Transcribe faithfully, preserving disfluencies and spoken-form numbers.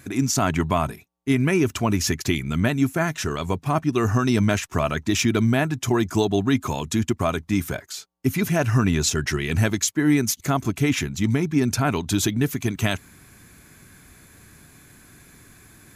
inside your body. In May of twenty sixteen, the manufacturer of a popular hernia mesh product issued a mandatory global recall due to product defects. If you've had hernia surgery and have experienced complications, you may be entitled to significant cash